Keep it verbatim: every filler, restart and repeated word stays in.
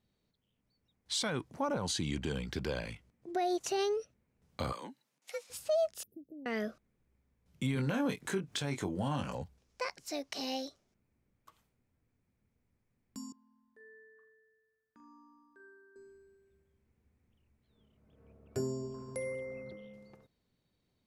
So, what else are you doing today? Waiting. Oh? For the seeds to grow. You know it could take a while. That's okay.